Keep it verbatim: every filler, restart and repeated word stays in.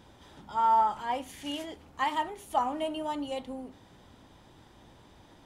uh, I feel I haven't found anyone yet who